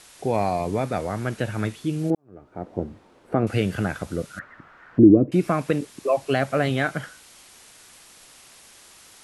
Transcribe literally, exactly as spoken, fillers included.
กว่าว่าแบบว่ามันจะทำให้พี่ง่วงเหรอครับผมฟังเพลงขณะขับรถหรือว่าพี่ฟังเป็นล็อกแรปอะไรเงี้ย